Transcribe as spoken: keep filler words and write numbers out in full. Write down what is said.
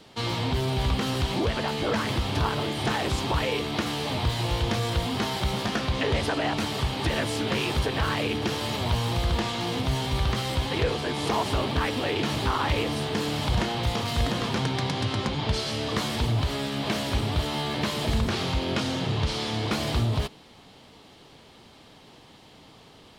Women of the Rhine, totally satisfied. Elizabeth didn't sleep tonight. Using also nightly eyes.